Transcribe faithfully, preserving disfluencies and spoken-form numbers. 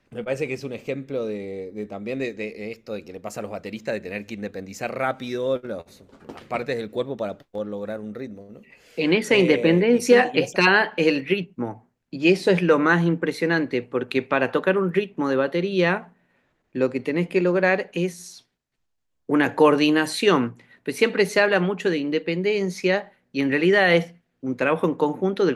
Me parece que es un ejemplo de, de también de, de esto de que le pasa a los bateristas de tener que independizar rápido los, las partes del cuerpo para poder lograr un ritmo, ¿no? En esa independencia eh, sí, está el ritmo, y eso es lo más impresionante, porque para tocar un ritmo de batería, lo que tenés que lograr es una coordinación. Pues siempre se habla mucho de independencia, y en realidad es un trabajo en conjunto del